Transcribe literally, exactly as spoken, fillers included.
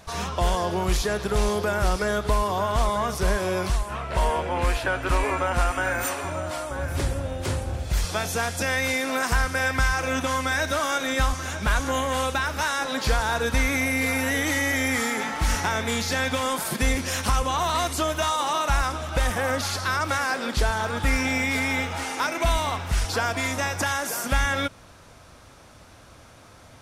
آغوشت رو به همه بازه، آغوشت رو به همه وسط این همه مردم دنیا من رو بغل کردی. همیشه گفتی هوا تو دارم بهش عمل کردی. ارباب شبیدت اصلا